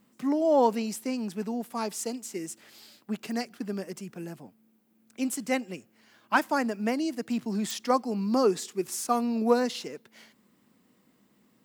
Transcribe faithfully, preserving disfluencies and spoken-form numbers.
explore these things with all five senses, we connect with them at a deeper level. Incidentally, I find that many of the people who struggle most with sung worship